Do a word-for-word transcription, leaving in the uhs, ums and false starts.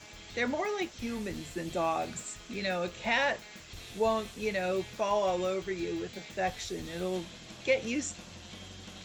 They're more like humans than dogs. You know, a cat won't, you know, fall all over you with affection. It'll get used